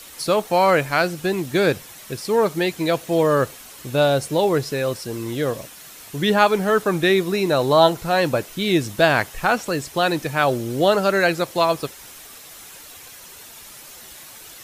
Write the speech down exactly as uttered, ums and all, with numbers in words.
So far, it has been good. It's sort of making up for the slower sales in Europe. We haven't heard from Dave Lee in a long time, but he is back. Tesla is planning to have one hundred exaflops of